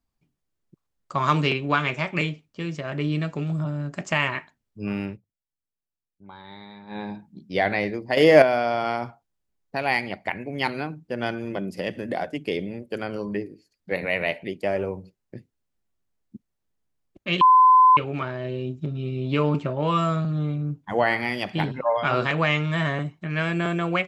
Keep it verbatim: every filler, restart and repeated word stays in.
Còn không thì qua ngày khác đi, chứ sợ đi nó cũng hơi cách xa à. Ừ. Mà dạo này tôi thấy ờ, Thái Lan nhập cảnh cũng nhanh lắm, cho nên mình sẽ đỡ tiết kiệm, cho nên đi rẹt rẹt rẹt đi chơi luôn. Ý là vụ mà vô chỗ ờ, Hải quan á, nhập cảnh vô á. ờ, hải quan á hả, nó nó nó quét